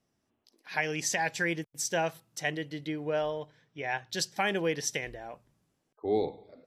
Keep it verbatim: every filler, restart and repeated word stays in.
highly saturated stuff tended to do well. Yeah, just find a way to stand out. Cool.